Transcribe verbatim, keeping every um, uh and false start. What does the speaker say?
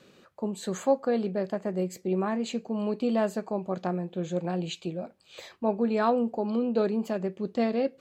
cum sufocă libertatea de exprimare și cum mutilează comportamentul jurnaliștilor. Mogulii au în comun dorința de putere,